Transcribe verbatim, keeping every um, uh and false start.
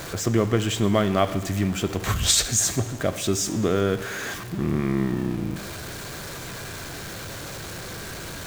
Jak sobie obejrzeć normalnie na Apple T V, muszę to puszczać z Maca przez... E, mm,